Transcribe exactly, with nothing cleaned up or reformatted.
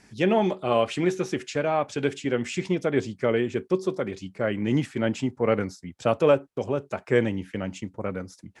Jenom uh, všimli jste si včera, předevčírem všichni tady říkali, že to, co tady říkají, není finanční poradenství. Přátelé, tohle také není finanční poradenství.